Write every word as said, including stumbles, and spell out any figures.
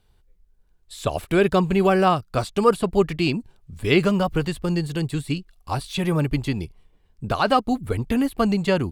Software company వాళ్ళ customer support team వేగంగా ప్రతిస్పందించడం చూసి ఆశ్చర్యమనిపించింది. దాదాపు వెంటనే స్పందించారు!